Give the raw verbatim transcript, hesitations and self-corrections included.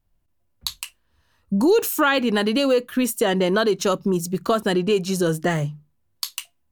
Good Friday na the day wey Christian dem no dey chop meat because na the day Jesus die.